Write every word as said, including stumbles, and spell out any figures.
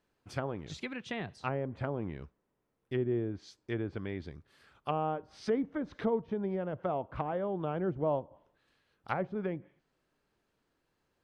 I'm telling you. Just give it a chance. I am telling you. It is, it is amazing. Uh, safest coach in the N F L, Kyle, Niners. Well, I actually think